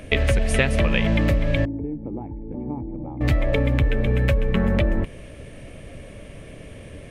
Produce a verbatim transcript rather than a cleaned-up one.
it successfully.